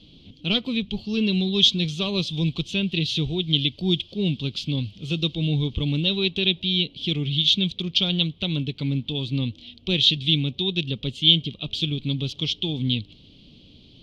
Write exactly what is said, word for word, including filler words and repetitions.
Ракові пухлини молочних залоз в онкоцентрі сьогодні лікують комплексно за допомогою променевої терапії, хірургічним втручанням та медикаментозно. Перші дві методи для пацієнтів абсолютно безкоштовні.